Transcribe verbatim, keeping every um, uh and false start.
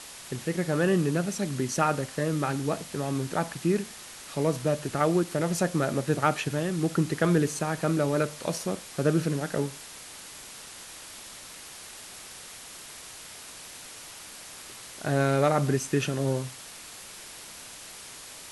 الفكرة كمان إن نَفَسك بيساعدك فاهم، مع الوقت مع أمّا بتلعب كتير خلاص بقى بتتعوّد، فنَفَسك ما ما بتتعبش فاهم، ممكن تكمّل الساعة كاملة ولا تتأثّر، فده بيفرق معاك أوي. آآ بالعب بلاي ستيشن آه.